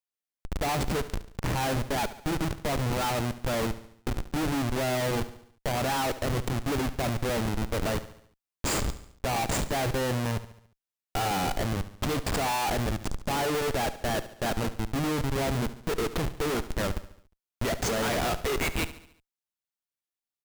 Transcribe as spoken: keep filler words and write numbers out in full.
JavaScript has that really fun routing code. It's really well thought out, and it's a really fun build. You get like dot seven, uh, and then Jigsaw, and then Spire, that that that like weird one with it, it, it, it, yeah, right. I, uh, it, it,